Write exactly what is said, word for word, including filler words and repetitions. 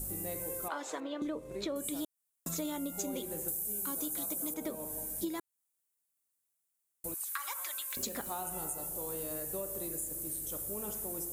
ఆ సమయంలో చోటు ఆశ్రయాన్నిచ్చింది. అది కృతజ్ఞతతో ఇలా అలా తుని పిచ్చుక